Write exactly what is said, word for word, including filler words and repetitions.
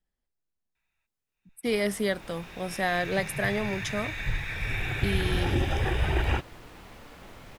Sí, es cierto. O sea, la extraño mucho y